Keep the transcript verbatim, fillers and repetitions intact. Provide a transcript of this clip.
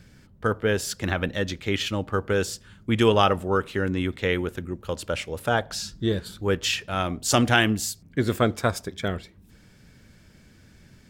purpose, can have an educational purpose. We do a lot of work here in the U K with a group called Special Effects. Yes. Which um, sometimes is a fantastic charity.